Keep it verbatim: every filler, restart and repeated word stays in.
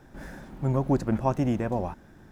มึงว่ากูจะเป็นพ่อที่ดีได้ป่าววะ